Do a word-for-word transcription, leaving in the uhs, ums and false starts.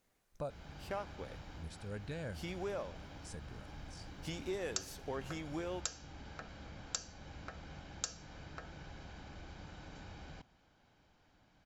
But Yahweh, Mister Adair, he will, said Durrance. He is, or he will.